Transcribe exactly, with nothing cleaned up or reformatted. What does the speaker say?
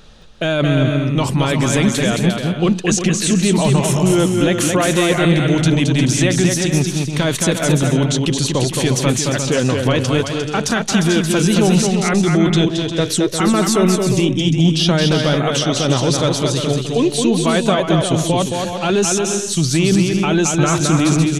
Ähm, nochmal gesenkt werden. Und es gibt zudem auch noch frühe Black Friday-Angebote. Neben dem sehr günstigen Kfz-Angebot gibt es bei Hook vierundzwanzig aktuell noch weitere attraktive Versicherungsangebote. Dazu Amazon punkt de-Gutscheine beim Abschluss einer Hausratsversicherung und so weiter und so fort. Alles zu sehen, alles nachzulesen